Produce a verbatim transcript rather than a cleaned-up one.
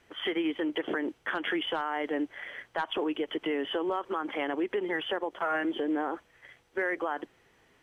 cities and different countryside, and that's what we get to do. So love Montana. We've been here several times, and uh, very glad to